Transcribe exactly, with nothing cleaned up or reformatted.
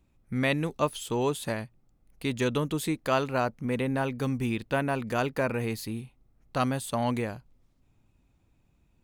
ਮੈਨੂੰ ਅਫ਼ਸੋਸ ਹੈ ਕਿ ਜਦੋਂ ਤੁਸੀਂ ਕੱਲ੍ਹ ਰਾਤ ਮੇਰੇ ਨਾਲ ਗੰਭੀਰਤਾ ਨਾਲ ਗੱਲ ਕਰ ਰਹੇ ਸੀ ਤਾਂ ਮੈਂ ਸੌਂ ਗਿਆ।